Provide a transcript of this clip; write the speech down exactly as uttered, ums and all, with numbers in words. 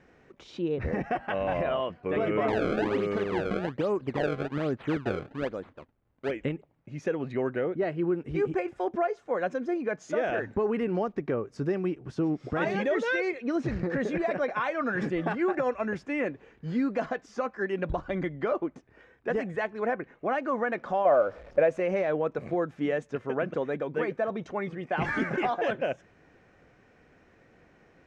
She ate her. Oh, oh thank you, the goat. The guy was like, "No, it's your goat." He's like, oh, "Wait." And he said it was your goat. Yeah, he wouldn't. He, you paid full price for it. That's what I'm saying. You got suckered. Yeah. But we didn't want the goat. So then we. So Brandon, I understand. You listen, Chris. You act like I don't understand. You don't understand. You got suckered into buying a goat. That's yeah. exactly what happened. When I go rent a car and I say, "Hey, I want the Ford Fiesta for rental," they go, "Great, that'll be twenty-three thousand dollars."